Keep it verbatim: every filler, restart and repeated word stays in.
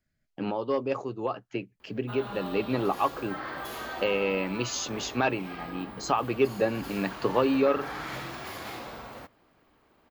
الموضوع بياخد وقت كبير جدا، لان العقل آه، مش مش مرن، يعني صعب جدا انك تغير